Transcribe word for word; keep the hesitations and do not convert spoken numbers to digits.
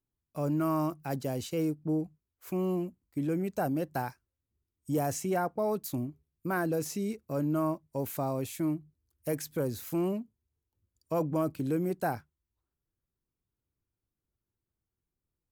ọ̀nà àjàṣe-ipò fún kìlómítà mẹ́ta yà sí apá ọ̀tún máa lọ sí ọ̀nà Ọ̀fà-Ọ̀ṣun express fún ọgbọ̀n kìlómítà.